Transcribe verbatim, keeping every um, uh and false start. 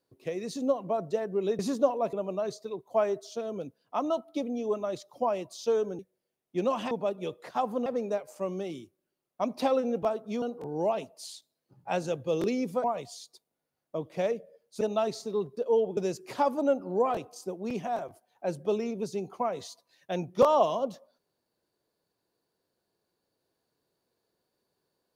Okay, this is not about dead religion. This is not like I'm a nice little quiet sermon. I'm not giving you a nice quiet sermon. You're not happy about your covenant, having that from me. I'm telling you about human rights as a believer in Christ. Okay, so a nice little, oh, there's covenant rights that we have as believers in Christ. And God